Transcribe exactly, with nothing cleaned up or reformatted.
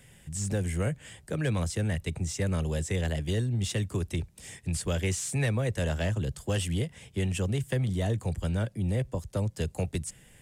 dix-neuf juin, comme le mentionne la technicienne en loisirs à la ville, Michel Côté. Une soirée cinéma est à l'horaire le trois juillet et une journée familiale comprenant une importante compétition